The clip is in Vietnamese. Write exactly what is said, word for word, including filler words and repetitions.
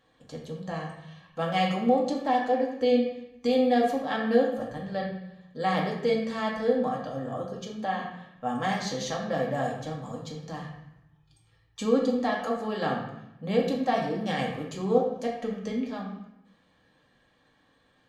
cho chúng ta. Và Ngài cũng muốn chúng ta có đức tin, tin nơi phúc âm nước và Thánh Linh, là đức tin tha thứ mọi tội lỗi của chúng ta và mang sự sống đời đời cho mỗi chúng ta. Chúa chúng ta có vui lòng nếu chúng ta giữ ngày của Chúa cách trung tín không?